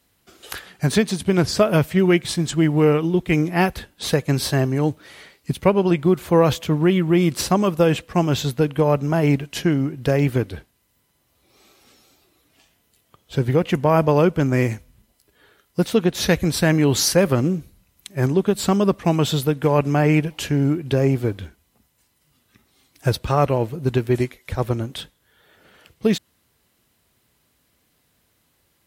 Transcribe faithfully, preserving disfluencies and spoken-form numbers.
And since it's been a, a few weeks since we were looking at Second Samuel, it's probably good for us to reread some of those promises that God made to David. So if you've got your Bible open there, let's look at Second Samuel seven and look at some of the promises that God made to David as part of the Davidic covenant. Please.